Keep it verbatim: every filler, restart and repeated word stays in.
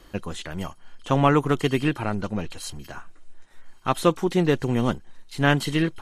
것이라며 정말로 그렇게 되길 바란다고 밝혔습니다. 앞서 푸틴 대통령은 지난 칠 일